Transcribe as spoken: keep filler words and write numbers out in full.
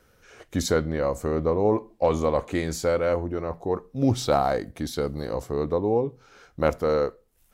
kiszedni a föld alól, azzal a kényszerrel, hogy ugyanakkor muszáj kiszedni a föld alól, mert